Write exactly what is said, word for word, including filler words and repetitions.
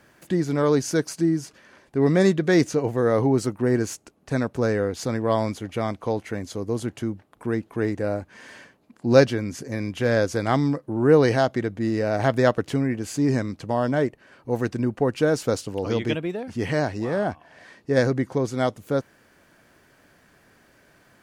fifties and early sixties, there were many debates over uh, who was the greatest tenor player, Sonny Rollins or John Coltrane. So those are two great, great uh, legends in jazz. And I'm really happy to be uh, have the opportunity to see him tomorrow night over at the Newport Jazz Festival. Oh, he'll you're going to be there? Yeah, yeah. Wow. Yeah, he'll be closing out the festival.